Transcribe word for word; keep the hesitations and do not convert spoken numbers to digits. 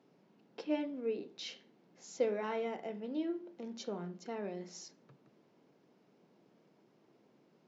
Kent Ridge Seraya Avenue and Chuan Terrace